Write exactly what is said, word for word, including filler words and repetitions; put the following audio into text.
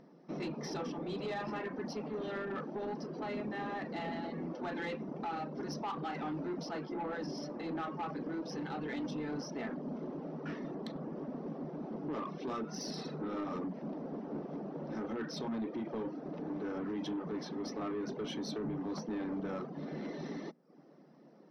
I think social media had a particular role to play in that, and whether it uh, put a spotlight on groups like yours, nonprofit groups, and other N G Os there. Well, floods um, have hurt so many people in the region of ex-Yugoslavia, especially Serbia, Bosnia, and uh,